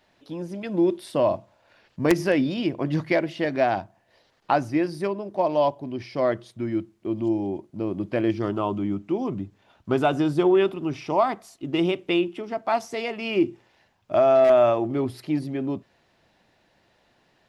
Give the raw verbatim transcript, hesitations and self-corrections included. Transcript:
quinze minutos só. Mas aí, onde eu quero chegar, às vezes eu não coloco no Shorts do Yu- no, no, no telejornal do YouTube, mas às vezes eu entro no Shorts e de repente eu já passei ali ah, os meus quinze minutos